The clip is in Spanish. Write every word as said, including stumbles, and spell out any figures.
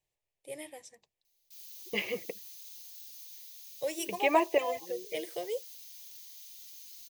Tienes razón. Oye, ¿Y ¿cómo qué más te gusta? ¿El hobby?